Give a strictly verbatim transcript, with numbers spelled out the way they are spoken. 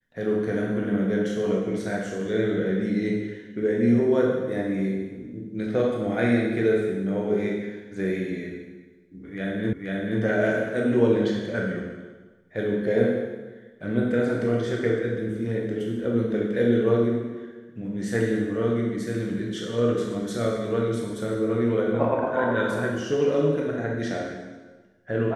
حلو الكلام. كل مجال شغل او كل صاحب شغلانه بيبقى ليه ايه، بيبقى ليه هو يعني نطاق معين كده في ان هو ايه، زي يعني يعني انت هتقابله ولا مش هتقابله. حلو الكلام. اما انت مثلا تروح لشركه بتقدم فيها، انت مش بتقابله، انت بتقابل الراجل بيسلم راجل، بيسلم الاتش ار، ثم بيساعد الراجل، ثم بيساعد الراجل، وبعدين تعدي على صاحب الشغل او ممكن ما تعديش عليه. حلو.